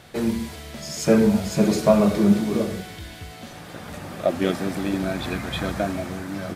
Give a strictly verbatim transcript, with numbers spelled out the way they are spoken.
Jsem se dostal na tu henturu. A byl ze Zlína, že došel tam na vojnu.